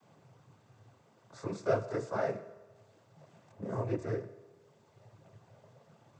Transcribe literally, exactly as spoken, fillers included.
some stuff that's like, you don't get to